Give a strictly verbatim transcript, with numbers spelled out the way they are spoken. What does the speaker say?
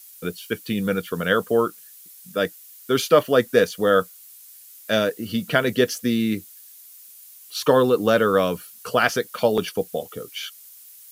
that's fifteen minutes from an airport. Like there's stuff like this where uh, he kind of gets the scarlet letter of classic college football coach.